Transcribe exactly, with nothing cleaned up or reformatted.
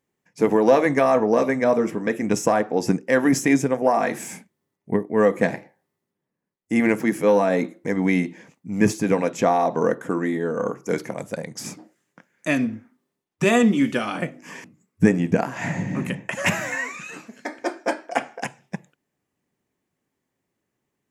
So if we're loving God, we're loving others, we're making disciples in every season of life, we're, we're okay. Even if we feel like maybe we missed it on a job or a career or those kind of things. And then you die. Then you die. Okay.